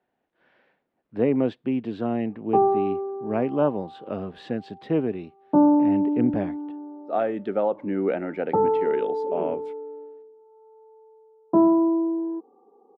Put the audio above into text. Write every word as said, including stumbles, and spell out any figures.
They must be designed with the right levels of sensitivity and impact. I develop new energetic materials of